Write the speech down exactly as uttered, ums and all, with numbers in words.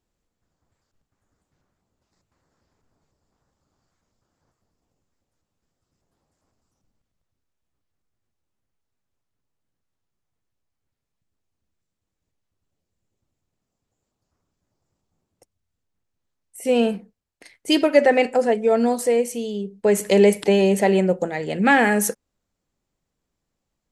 Sí. Sí, porque también, o sea, yo no sé si pues él esté saliendo con alguien más